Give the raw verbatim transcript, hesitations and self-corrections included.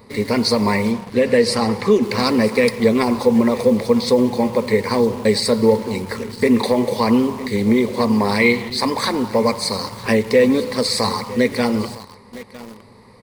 ที่ทันสมัยและได้สร้างพื้นฐานให้แก่อย่างงานคมนาคมขนส่งของประเทศเฮาได้สะดวกยิ่งขึ้นเป็นของขวัญที่มีความหมายสำคัญประวัติศาสตร์ให้แก่ยุทธศาสตร์ในการ